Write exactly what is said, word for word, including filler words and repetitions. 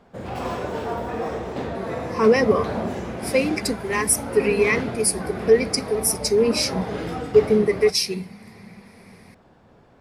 However, failed to grasp the realities of the political situation within the duchy.